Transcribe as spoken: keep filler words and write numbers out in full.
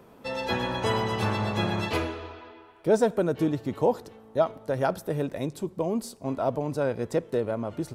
Grüß euch bei Natürlich gekocht. Ja, der Herbst, der hält Einzug bei uns und auch bei unseren Rezepte werden wir ein bisschen